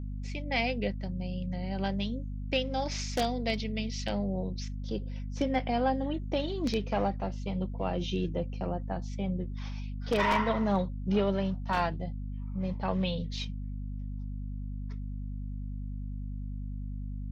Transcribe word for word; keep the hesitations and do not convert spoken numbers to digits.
se nega também, né? Ela nem tem noção da dimensão, que se, ela não entende que ela está sendo coagida, que ela está sendo, querendo ou não, violentada mentalmente.